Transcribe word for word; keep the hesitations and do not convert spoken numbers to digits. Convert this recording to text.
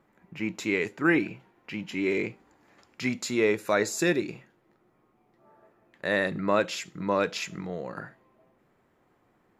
G T A three, G T A, G T A Vice City, and much, much more.